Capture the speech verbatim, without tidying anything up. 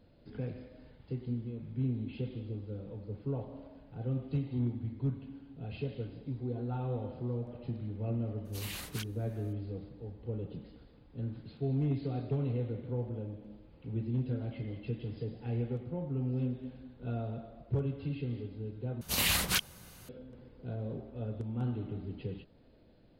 Christ, taking being shepherds of the of the flock. I don't think we will be good uh, shepherds if we allow our flock to be vulnerable to the vagaries of, of politics. And for me, so I don't have a problem with the interaction of church and state. I have a problem when uh, politicians of the government uh, uh, the mandate of the church.